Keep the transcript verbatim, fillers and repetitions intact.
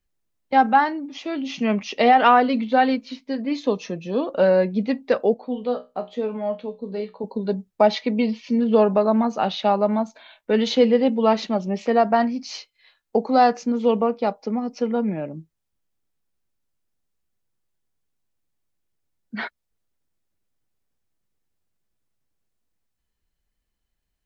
Ya ben şöyle düşünüyorum. Ç- Eğer aile güzel yetiştirdiyse o çocuğu e, gidip de okulda atıyorum ortaokulda, ilkokulda başka birisini zorbalamaz, aşağılamaz. Böyle şeylere bulaşmaz. Mesela ben hiç okul hayatında zorbalık yaptığımı hatırlamıyorum.